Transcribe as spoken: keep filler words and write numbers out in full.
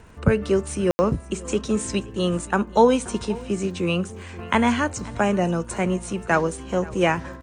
guilty of is taking sweet things. I'm always taking fizzy drinks, and I had to find an alternative that was healthier